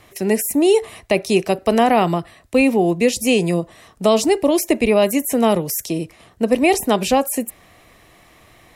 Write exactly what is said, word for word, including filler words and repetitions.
СМИ, такие как «Панорама», по его убеждению, должны просто переводиться на русский. Например, снабжаться